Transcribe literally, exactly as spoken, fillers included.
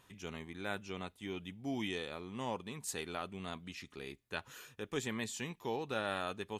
nel villaggio natio di Buie al nord in sella ad una bicicletta. E poi si è messo in coda a depositare